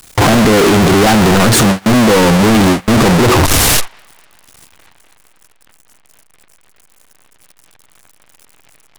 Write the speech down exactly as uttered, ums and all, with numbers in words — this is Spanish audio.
bastante intrigante, ¿no? Es un mundo muy, muy complejo.